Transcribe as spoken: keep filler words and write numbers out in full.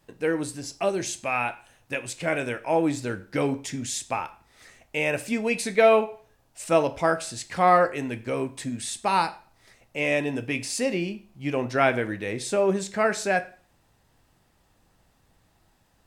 there was this other spot that was kind of their always their go-to spot. And a few weeks ago, fella parks his car in the go-to spot. And in the big city, you don't drive every day. So his car sat